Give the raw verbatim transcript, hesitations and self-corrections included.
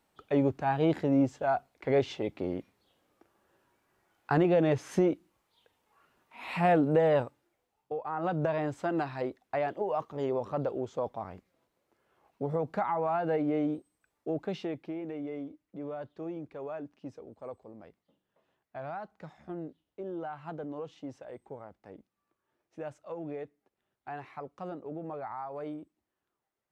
ayuu taariikhdiisa kaga sheekay anigana si xeel dheer oo aan la dareensanahay ayaan u aqriyay warqada uu soo qoray wuxuu ka cawaadayay oo ka sheekeynayay dhibaatooyinka waalidkiisa uu kala kulmay raadka xun ilaa hadda noloshiisa ay ku reebtay sidaas awgeed aan xalqadan ugu magacaabay